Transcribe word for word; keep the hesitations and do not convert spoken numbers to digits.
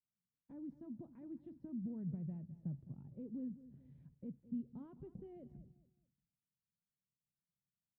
I was so bo- I was just so bored by that subplot. It was, it's the opposite